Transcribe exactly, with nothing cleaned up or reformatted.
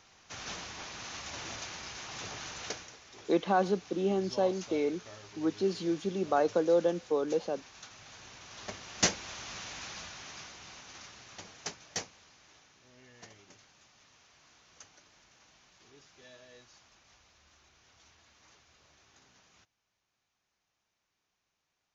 It has a prehensile tail, which is usually bicolored and furless at